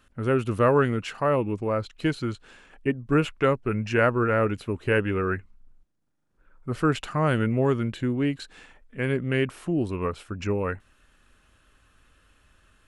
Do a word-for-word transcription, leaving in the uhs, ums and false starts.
As I was devouring the child with last kisses, it brisked up and jabbered out its vocabulary. The first time in more than two weeks, and it made fools of us for joy.